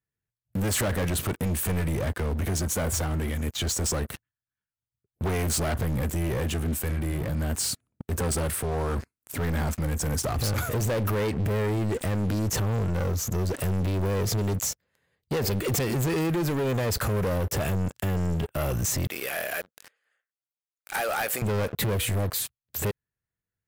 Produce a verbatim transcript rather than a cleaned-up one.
This track I just put Infinity Echo because it's that sound again. It's just this like waves lapping at the edge of infinity, and that's it does that for three and a half minutes and it stops. Yeah. It's that great varied M B tone, those those M B waves. I mean, it's yeah, it's a it's a, it's a it is a really nice coda to end end uh, the C D. I I I think the two extra tracks fit